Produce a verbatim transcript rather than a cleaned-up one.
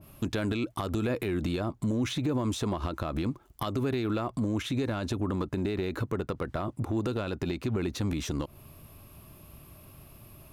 നൂറ്റാണ്ടിൽ അതുല എഴുതിയ മൂഷികവംശ മഹാകാവ്യം അതുവരെയുള്ള മൂഷിക രാജകുടുംബത്തിൻ്റെ രേഖപ്പെടുത്തപ്പെട്ട ഭൂതകാലത്തിലേക്ക് വെളിച്ചം വീശുന്നു.